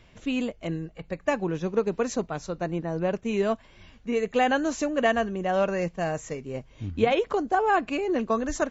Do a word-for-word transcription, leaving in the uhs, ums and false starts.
Phil en espectáculos, yo creo que por eso pasó tan inadvertido, declarándose un gran admirador de esta serie. Uh-huh. Y ahí contaba que en el Congreso